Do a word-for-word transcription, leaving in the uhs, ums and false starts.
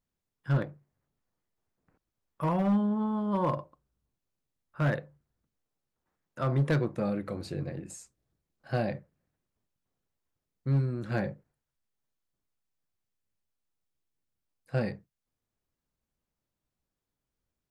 はい。ああ、はい。あ、見たことあるかもしれないです。はい。うん、はい。はい。